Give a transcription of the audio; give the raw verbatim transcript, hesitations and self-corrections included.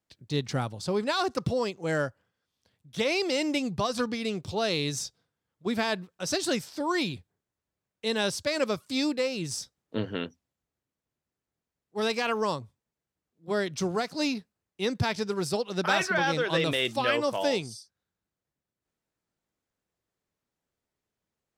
did travel. So we've now hit the point where game-ending, buzzer-beating plays, we've had essentially three in a span of a few days mm-hmm. where they got it wrong, where it directly impacted the result of the basketball game on the final no thing.